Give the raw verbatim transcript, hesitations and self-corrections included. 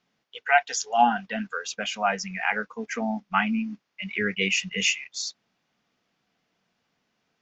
He practiced law in Denver, specializing in agricultural, mining, and irrigation issues.